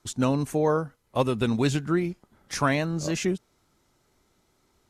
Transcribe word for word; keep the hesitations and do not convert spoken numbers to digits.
known for, other than wizardry, trans uh, issues?